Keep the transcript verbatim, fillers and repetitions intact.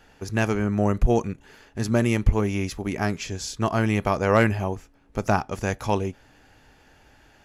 has never been more important, as many employees will be anxious not only about their own health, but that of their colleagues.